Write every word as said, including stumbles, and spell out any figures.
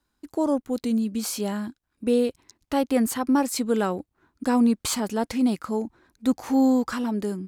कर'रपतिनि बिसिया बे टाइटेन साबमार्सिबोलआव गावनि फिसाज्ला थैनायखौ दुखु खालामदों।